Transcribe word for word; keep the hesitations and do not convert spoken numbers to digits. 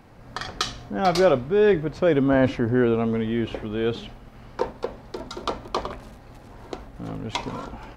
Now I've got a big potato masher here that I'm going to use for this. I'm just going to